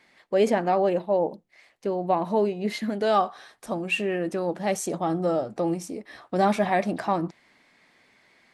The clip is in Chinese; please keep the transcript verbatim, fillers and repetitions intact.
我一想到我以后就往后余生都要从事就我不太喜欢的东西，我当时还是挺抗拒。